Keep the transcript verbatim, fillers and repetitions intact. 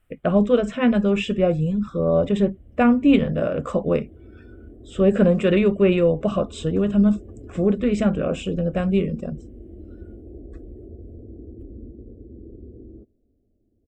然后做的菜呢都是比较迎合就是当地人的口味，所以可能觉得又贵又不好吃，因为他们服务的对象主要是那个当地人这样子。